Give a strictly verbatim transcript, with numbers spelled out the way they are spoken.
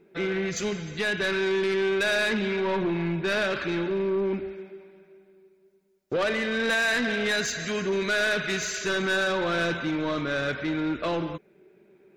سجدا لله وهم داخرون ولله يسجد ما في السماوات وما في الأرض